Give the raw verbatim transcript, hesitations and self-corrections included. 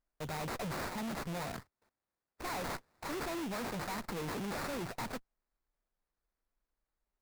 bag and tons more. Plus, Queensland works in factories and use safe, ethical